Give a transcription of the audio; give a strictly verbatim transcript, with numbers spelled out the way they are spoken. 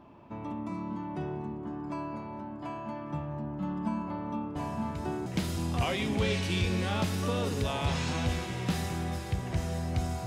Are you waking up alive?